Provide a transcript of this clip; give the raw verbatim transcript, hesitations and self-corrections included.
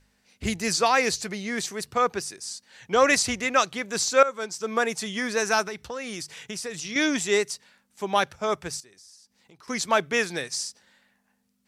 He desires to be used for his purposes. Notice he did not give the servants the money to use as they please. He says, use it for my purposes. Increase my business.